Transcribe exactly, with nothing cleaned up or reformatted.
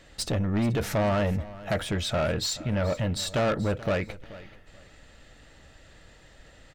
and redefine exercise, you know, and start with like